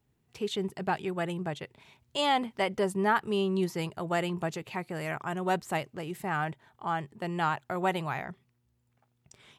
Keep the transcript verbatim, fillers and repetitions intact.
about your wedding budget. And that does not mean using a wedding budget calculator on a website that you found on the Knot or Wedding Wire.